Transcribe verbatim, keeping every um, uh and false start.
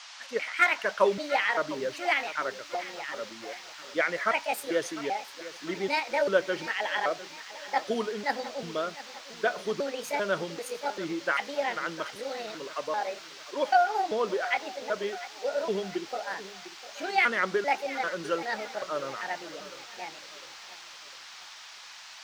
في حركة قومية عربية. شو يعني حركة قومية عربية؟ يعني حركة سياسية لبناء دولة تجمع العرب تقول إنهم أمة تأخذ لسانهم بصفته تعبيرا عن مخزونهم الحضاري. روحوا هول بأحاديث النبي وقروهم بالقرآن. شو يعني عم بيقول لك إننا أنزلناه قرآنا عربيا؟ يعني